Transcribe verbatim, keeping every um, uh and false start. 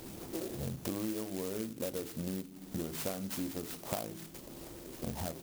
And through your word, let us meet your Son, Jesus Christ, and have